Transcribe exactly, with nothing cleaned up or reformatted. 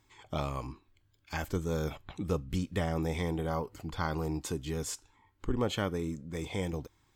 Um, after the the beat down they handed out from Thailand to just pretty much how they, they handled